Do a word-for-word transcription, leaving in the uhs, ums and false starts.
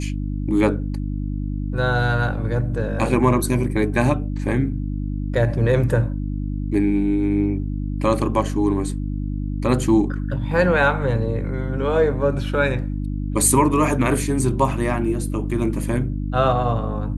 بجد. لا لا لا بجد. اخر مره مسافر كانت دهب، فاهم؟ كانت من امتى؟ من تلات اربع شهور مثلا، تلات شهور. طب حلو يا عم، يعني من قريب برضه شوية. بس برضه الواحد معرفش ينزل بحر يعني يا اسطى وكده، انت فاهم. اه اه آه.